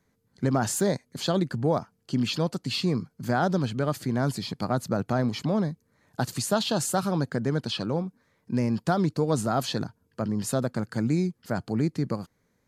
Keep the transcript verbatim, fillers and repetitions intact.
למעשה, אפשר לקבוע כי משנות ה-תשעים ועד המשבר הפיננסי שפרץ ב-אלפיים ושמונה, התפיסה שהסחר מקדם את השלום נהנתה מתור הזהב שלה בממסד הכלכלי והפוליטי ברחבי.